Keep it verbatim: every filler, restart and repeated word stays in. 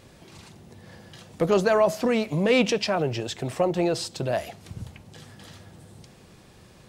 Because there are three major challenges confronting us today.